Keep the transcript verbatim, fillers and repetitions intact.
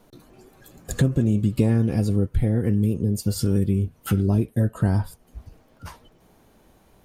The company began as a repair and maintenance facility for light aircraft.